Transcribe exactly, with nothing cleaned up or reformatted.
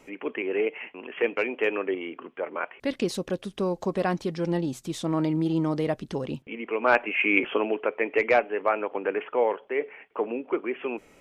di potere sempre all'interno dei gruppi armati. Perché soprattutto cooperanti e giornalisti sono nel mirino dei rapitori? I diplomatici sono molto attenti a Gaza e vanno con delle scorte, comunque questo